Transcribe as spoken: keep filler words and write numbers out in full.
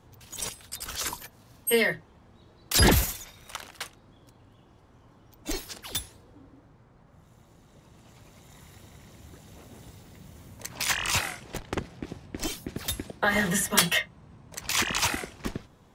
Here. I have the spike.